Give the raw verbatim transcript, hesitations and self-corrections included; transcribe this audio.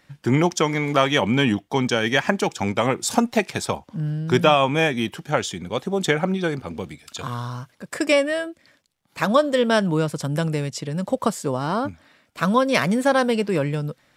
등록 정당이 없는 유권자에게 한쪽 정당을 선택해서 음. 그다음에 이 투표할 수 있는 거 어떻게 보면 제일 합리적인 방법이겠죠. 아, 그러니까 크게는 당원들만 모여서 전당대회 치르는 코커스와 음. 당원이 아닌 사람에게도 열려